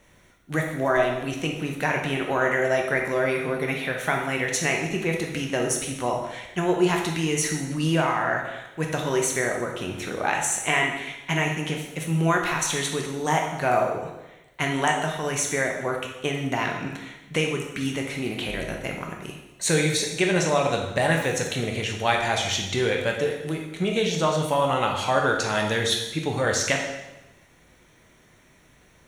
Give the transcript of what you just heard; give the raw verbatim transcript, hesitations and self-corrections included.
Rick Warren. We think we've got to be an orator like Greg Laurie, who we're going to hear from later tonight. We think we have to be those people. No, what we have to be is who we are with the Holy Spirit working through us. And and I think if, if more pastors would let go and let the Holy Spirit work in them, they would be the communicator that they want to be. So you've given us a lot of the benefits of communication, why pastors should do it, but the, we, communication's also fallen on a harder time. There's people who are skeptical.